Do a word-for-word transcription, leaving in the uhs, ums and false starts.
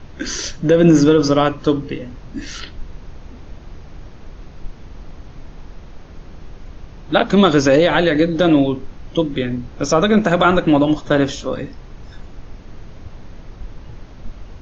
ده بالنسبة لي بصراحة التوب يعني. لا، قيمة غذائية عالية جدا وتوب يعني، بس أعتقد أنت هيبقى عندك موضوع مختلف شوية.